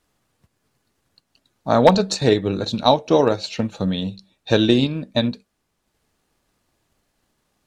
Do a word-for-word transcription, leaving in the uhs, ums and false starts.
I want a table at an outdoor restaurant for me, Helene and